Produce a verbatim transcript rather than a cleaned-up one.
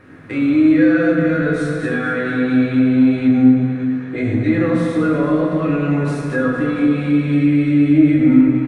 إياك نستعين اهدنا الصراط المستقيم